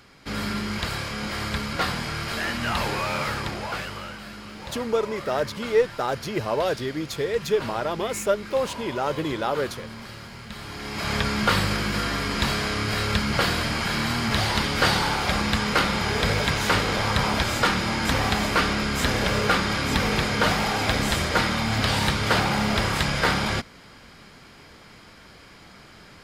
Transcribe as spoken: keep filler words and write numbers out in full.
ચુંબરની તાજગી એ તાજી હવા જેવી છે જે મારામાં સંતોષની લાગણી લાવે છે.